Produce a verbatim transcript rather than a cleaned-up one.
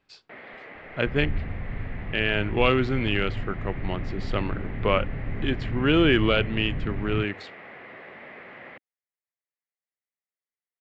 I think. And well, I was in the U S for a couple months this summer, but it's really led me to really explore